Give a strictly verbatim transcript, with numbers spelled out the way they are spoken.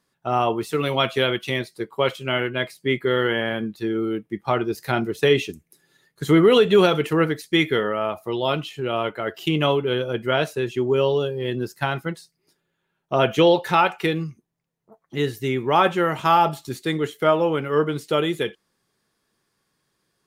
Uh, we certainly want you to have a chance to question our next speaker and to be part of this conversation, because we really do have a terrific speaker uh, for lunch, uh, our keynote uh, address, as you will, in this conference. Uh, Joel Kotkin is the Roger Hobbs Distinguished Fellow in Urban Studies at